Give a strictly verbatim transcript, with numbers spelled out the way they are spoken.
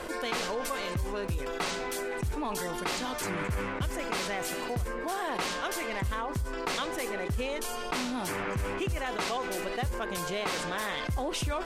thing over and over again. Come on, girlfriend, talk to me. I'm taking his ass to court. What? I'm taking a house. I'm taking a kid. Uh-huh. He could have the vocal, but that fucking jab is mine. Oh, sure.